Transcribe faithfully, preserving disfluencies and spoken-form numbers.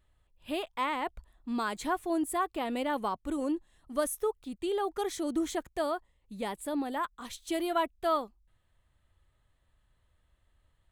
हे अॅप माझ्या फोनचा कॅमेरा वापरून वस्तू किती लवकर शोधू शकतं याचं मला आश्चर्य वाटतं.